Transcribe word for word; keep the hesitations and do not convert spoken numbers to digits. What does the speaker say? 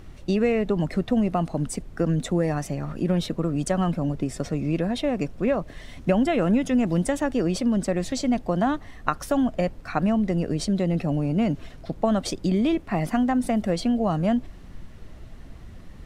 이외에도 뭐 교통위반 범칙금 조회하세요. 이런 식으로 위장한 경우도 있어서 유의를 하셔야겠고요. 명절 연휴 중에 문자 사기 의심 문자를 수신했거나 악성 앱 감염 등이 의심되는 경우에는 국번 없이 일일팔 상담센터에 신고하면